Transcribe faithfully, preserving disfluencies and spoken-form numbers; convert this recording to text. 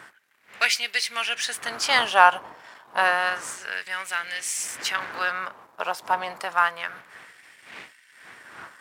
Właśnie być może przez ten ciężar e, związany z ciągłym rozpamiętywaniem.